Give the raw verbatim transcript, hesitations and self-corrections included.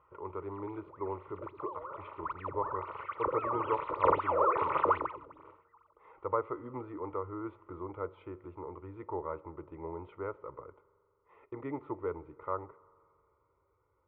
unter dem Mindestlohn für bis zu achtzig Stunden die Woche und verdienen doch kaum genug zum Überleben. Dabei verüben sie unter höchst gesundheitsschädlichen und risikoreichen Bedingungen Schwerstarbeit. Im Gegenzug werden sie krank,